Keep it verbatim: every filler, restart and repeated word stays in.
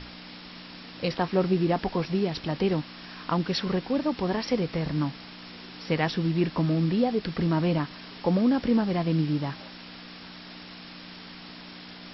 Esta flor vivirá pocos días, Platero, aunque su recuerdo podrá ser eterno. Será su vivir como un día de tu primavera, como una primavera de mi vida.